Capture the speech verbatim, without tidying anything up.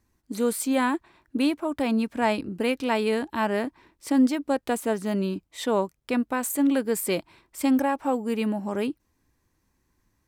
ज'शीआ बे फावथाइनिफ्राय ब्रेक लायो आरो सन्जीव भट्टाचार्यनि श' केम्पासजों लोगोसे सेंग्रा फावगिरि महरै।